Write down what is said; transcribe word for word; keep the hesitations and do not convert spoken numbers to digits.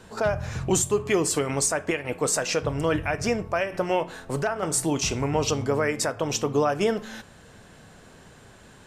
уступил своему сопернику со счетом ноль один, поэтому в данном случае мы можем говорить о том, что Головин